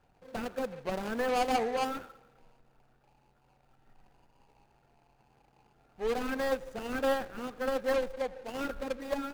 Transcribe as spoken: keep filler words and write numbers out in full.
ताकत बढ़ाने वाला हुआ। पुराने सारे आंकड़े थे उसको पार कर दिया।